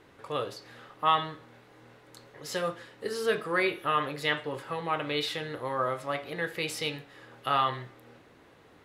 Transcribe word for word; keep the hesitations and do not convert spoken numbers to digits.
closed. Um, so this is a great um, example of home automation, or of like interfacing um,